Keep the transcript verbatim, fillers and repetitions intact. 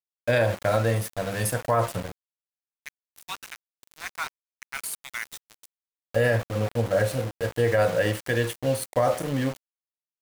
É, canadense. Canadense é quatro, né? É, quando conversa é pegada. Aí ficaria tipo uns quatro mil